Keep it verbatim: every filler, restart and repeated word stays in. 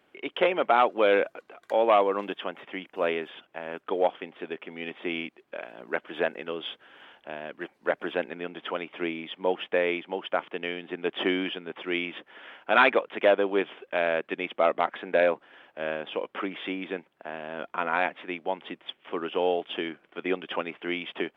It came about where all our under twenty-three players uh, go off into the community uh, representing us, uh, re- representing the under twenty-threes most days, most afternoons in the twos and the threes. And I got together with uh, Denise Barrett-Baxendale uh, sort of pre-season, uh, and I actually wanted for us all to, for the under twenty-threes to